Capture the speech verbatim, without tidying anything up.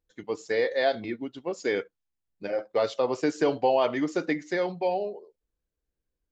que você é amigo de você, né? Porque eu acho que para você ser um bom amigo, você tem que ser um bom